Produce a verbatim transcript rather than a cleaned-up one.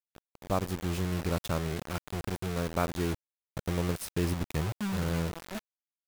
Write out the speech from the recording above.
bardzo dużymi graczami, a konkretnie najbardziej na ten moment z Facebookiem.